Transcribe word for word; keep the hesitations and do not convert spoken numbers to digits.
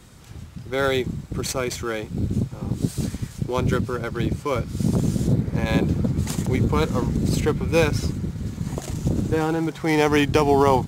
very precise rate, um, one dripper every foot. And we put a strip of this down in between every double row